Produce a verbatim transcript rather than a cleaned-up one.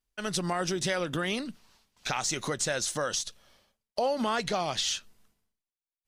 of Marjorie Taylor Greene. Ocasio-Cortez first. Oh my gosh.